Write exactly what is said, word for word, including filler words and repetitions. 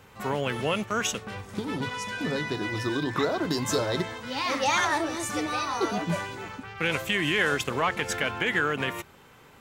for only one person. Ooh, I bet it was a little crowded inside. Yeah, yeah, it must have been. But in a few years, the rockets got bigger and they